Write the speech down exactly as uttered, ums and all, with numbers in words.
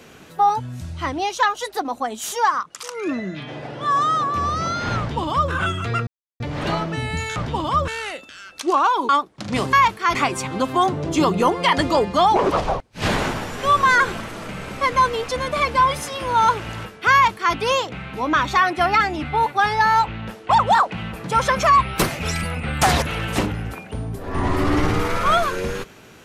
风，海面上是怎么回事啊？嗯。啊！救命！哇哦！没有太开太强的风，只有勇敢的狗狗。诺玛，看到您真的太高兴了。嗨，卡蒂，我马上就让你不昏喽！哇哇！救生圈！